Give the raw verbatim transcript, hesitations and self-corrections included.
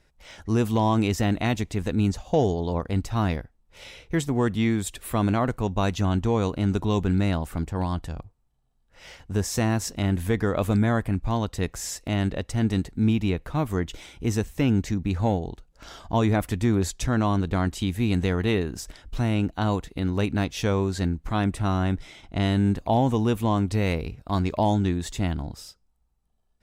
Live long is an adjective that means whole or entire. Here's the word used from an article by John Doyle in the Globe and Mail from Toronto. The sass and vigor of American politics and attendant media coverage is a thing to behold. All you have to do is turn on the darn T V and there it is, playing out in late-night shows in prime time and all the livelong day on the all-news channels.